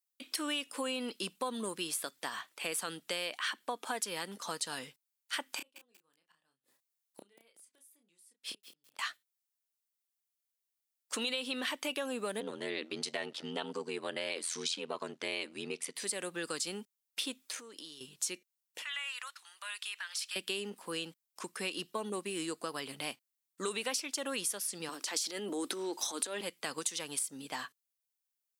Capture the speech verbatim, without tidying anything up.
비트위 코인 입법 로비 있었다. 대선 때 합법화 제한 거절. 하태경 의원의 발언. 오늘의 스브스 뉴스픽입니다. 국민의힘 하태경 의원은 오늘 민주당 김남국 의원의 수십억 원대 위믹스 투자로 불거진 피투이, 즉 플레이로 돈 벌기 방식의 게임 코인 국회 입법 로비 의혹과 관련해 로비가 실제로 있었으며 자신은 모두 거절했다고 주장했습니다.